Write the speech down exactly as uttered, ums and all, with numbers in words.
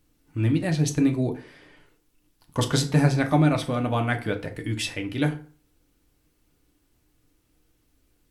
Niin miten se sitten niinku... Koska sittenhän siinä kamerassa voi aina vaan näkyä, että yksi henkilö.